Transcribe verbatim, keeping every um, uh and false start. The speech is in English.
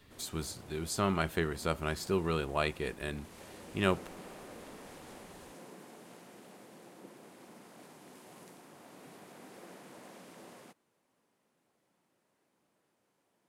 This was it was some of my favorite stuff, and I still really like it. And you know,